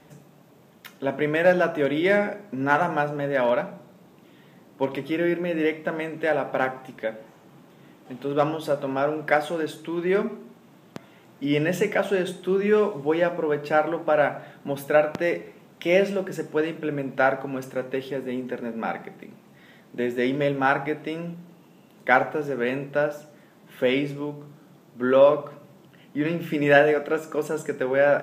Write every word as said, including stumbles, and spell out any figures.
La primera es la teoría, nada más media hora, porque quiero irme directamente a la práctica. Entonces vamos a tomar un caso de estudio y en ese caso de estudio voy a aprovecharlo para mostrarte qué es lo que se puede implementar como estrategias de Internet Marketing. Desde email marketing, cartas de ventas, Facebook, blog y una infinidad de otras cosas que te voy a